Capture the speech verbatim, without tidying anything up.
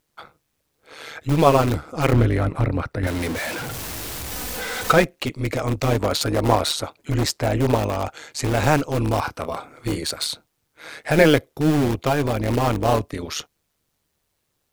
Jumalan armeliaan armahtajan nimeen. Kaikki, mikä on taivaassa ja maassa, ylistää Jumalaa, sillä hän on mahtava, viisas. Hänelle kuuluu taivaan ja maan valtius.